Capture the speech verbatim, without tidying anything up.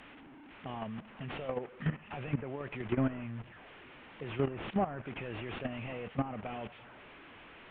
Um, and so I think the work you're doing is really smart because you're saying, hey, it's not about